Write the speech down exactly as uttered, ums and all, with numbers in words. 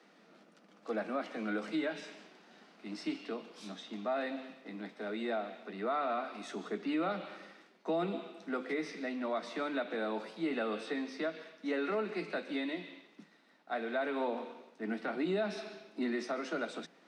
con las nuevas tecnologías que, insisto, nos invaden en nuestra vida privada y subjetiva, con lo que es la innovación, la pedagogía y la docencia y el rol que ésta tiene a lo largo de nuestras vidas y el desarrollo de la sociedad.